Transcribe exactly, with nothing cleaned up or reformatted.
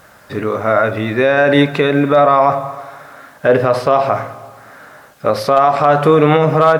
مثلها في ذلك البرعة. الفصاحة فصاحة المفرد